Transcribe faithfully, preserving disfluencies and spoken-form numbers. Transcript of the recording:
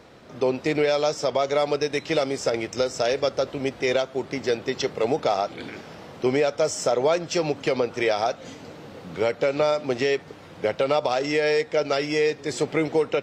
दोन तीन वेळाला सभागृहामध्ये देखील आम्ही सांगितलं, साहेब आता तुम्ही तेरा कोटी जनतेचे प्रमुख आहात, तुम्ही आता सर्वांचे मुख्यमंत्री आहात. घटना म्हणजे घटनाबाह्य आहे का नाही आहे ते सुप्रीम कोर्ट